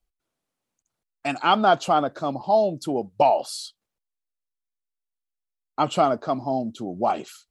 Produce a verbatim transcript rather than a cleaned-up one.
And I'm not trying to come home to a boss. I'm trying to come home to a wife.